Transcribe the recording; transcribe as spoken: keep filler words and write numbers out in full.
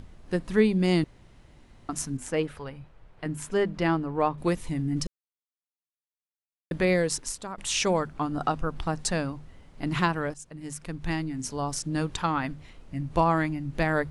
The three men Johnson safely and slid down the rock with him into the bears stopped short on the upper plateau, and Hatteras and his companions lost no time in barring and barricading